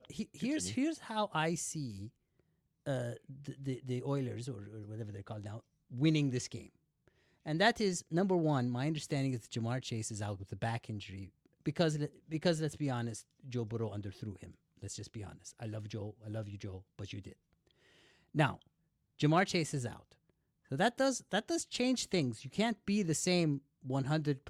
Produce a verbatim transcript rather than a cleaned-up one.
he, here's here's how I see uh, the, the the Oilers or, or whatever they're called now winning this game, and that is number one. My understanding is that Jamar Chase is out with a back injury because because let's be honest, Joe Burrow underthrew him. Let's just be honest. I love Joe. I love you, Joe, but you did. Now, Jamar Chase is out. So that does that does change things. You can't be the same one hundred